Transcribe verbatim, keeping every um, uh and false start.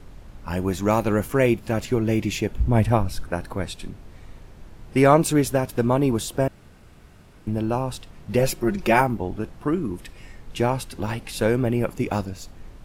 I was rather afraid that your ladyship might ask that question. The answer is that the money was spent in the last desperate gamble that proved, just like so many of the others,